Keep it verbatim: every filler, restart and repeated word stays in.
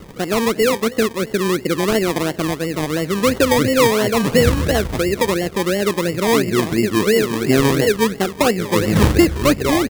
Fernando, te digo que este es mi primer año trabajando con tablas. Entonces me miro a la pregunta, pero yo con la seguridad de por el rol. Es un tampón.